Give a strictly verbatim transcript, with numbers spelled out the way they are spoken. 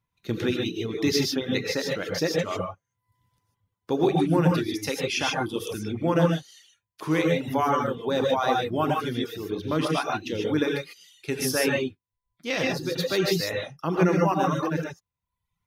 completely ill disciplined, et cetera, et cetera. But what you want to do is take the shackles off them. You want to create an environment whereby one of your midfielders, most likely Joe Willock, can say, yeah, there's a bit of space there. I'm going to run and I'm going to